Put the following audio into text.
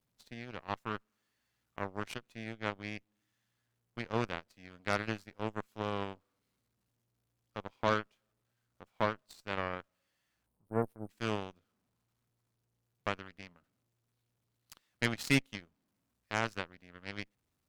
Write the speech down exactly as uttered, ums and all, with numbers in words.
to you, to offer our worship to you. God, we we owe that to you. And God, it is the overflow of a heart, of hearts that are broken, filled by the Redeemer. May we seek you as that Redeemer. May we